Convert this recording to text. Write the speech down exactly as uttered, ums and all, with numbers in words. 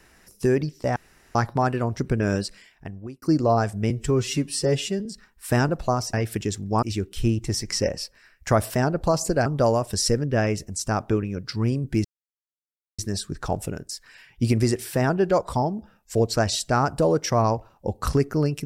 thirty thousand like-minded entrepreneurs and weekly live mentorship sessions, Founder Plus A for just one is your key to success. Try Founder Plus today, one dollar for seven days and start building your dream business with confidence. You can visit founder.com forward slash start dollar trial or click the link